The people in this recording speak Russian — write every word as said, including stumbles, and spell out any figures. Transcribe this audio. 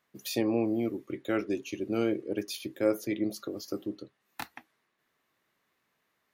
всему миру при каждой очередной ратификации Римского статута.